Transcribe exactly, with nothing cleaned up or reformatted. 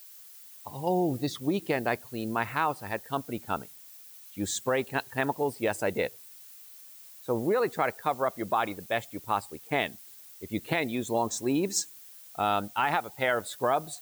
Oh, this weekend I cleaned my house. I had company coming. Do you spray chemicals? Yes, I did. So really try to cover up your body the best you possibly can. If you can, use long sleeves. Um, I have a pair of scrubs